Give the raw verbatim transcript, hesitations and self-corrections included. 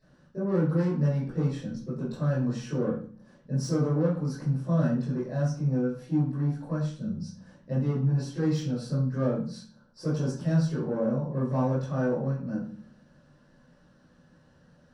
There were a great many patients, but the time was short, and so the work was confined to the asking of a few brief questions and the administration of some drugs, such as castor oil or volatile ointment.